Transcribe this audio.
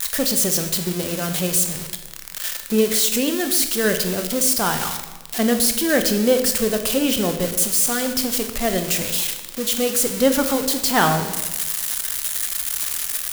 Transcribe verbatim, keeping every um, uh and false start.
criticism to be made on Haseman. The extreme obscurity of his style, an obscurity mixed with occasional bits of scientific pedantry, which makes it difficult to tell